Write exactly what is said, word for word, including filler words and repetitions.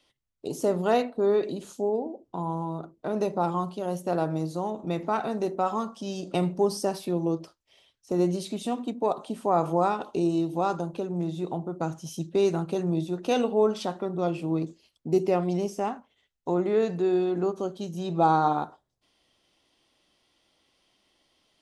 Et c'est vrai qu'il faut euh, un des parents qui reste à la maison, mais pas un des parents qui impose ça sur l'autre. C'est des discussions qu'il faut, qu'il faut avoir et voir dans quelle mesure on peut participer, dans quelle mesure, quel rôle chacun doit jouer. Déterminer ça au lieu de l'autre qui dit, bah,